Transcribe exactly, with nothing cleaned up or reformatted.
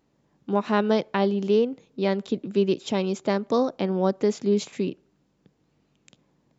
Mohamed Ali Lane Yan Kit Village Chinese Temple and Woltersluis Street